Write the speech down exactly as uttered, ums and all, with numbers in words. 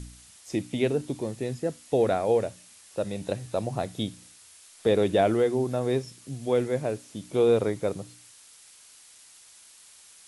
si pierdes tu conciencia por ahora, o sea, mientras estamos aquí, pero ya luego una vez vuelves al ciclo de reencarnación.